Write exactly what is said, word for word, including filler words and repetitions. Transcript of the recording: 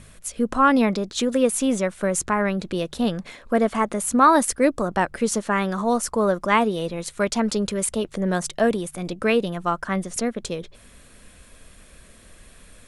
who poniarded Julius Caesar for aspiring to be a king, would have had the smallest scruple about crucifying a whole school of gladiators for attempting to escape from the most odious and degrading of all kinds of servitude.